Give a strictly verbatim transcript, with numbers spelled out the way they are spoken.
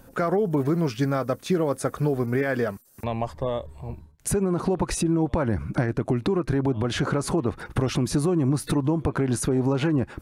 Коробы вынуждены адаптироваться к новым реалиям. Цены на хлопок сильно упали, а эта культура требует больших расходов. В прошлом сезоне мы с трудом покрыли свои вложения,